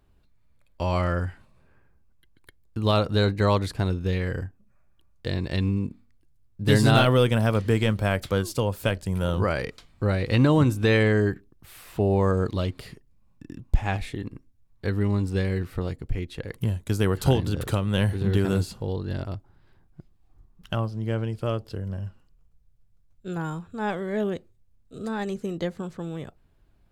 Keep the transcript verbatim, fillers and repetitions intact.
are a lot of, they're they're all just kind of there, and and they're this is not, not really going to have a big impact, but it's still affecting them. Right, right, and no one's there for like passion. Everyone's there for like a paycheck. Yeah, because they were told to come there and do this. Told, yeah. Allison, you have any thoughts or no? No, not really. Not anything different from what